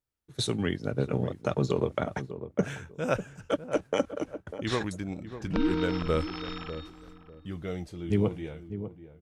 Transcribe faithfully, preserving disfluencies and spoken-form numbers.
for some reason. I don't know what that was all about. That was all about. You probably didn't didn't remember you're going to lose he audio. He